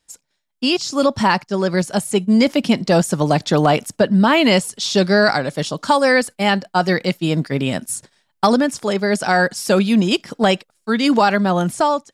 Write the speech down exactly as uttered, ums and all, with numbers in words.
Each little pack delivers a significant dose of electrolytes, but minus sugar, artificial colors, and other iffy ingredients. Element's flavors are so unique, like fruity watermelon salt